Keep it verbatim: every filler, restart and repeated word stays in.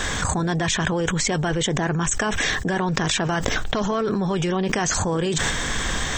خانه در شهرهای روسیه به ویژه در مسکو گرانتر شود. تا حال مهاجرانی که از خارج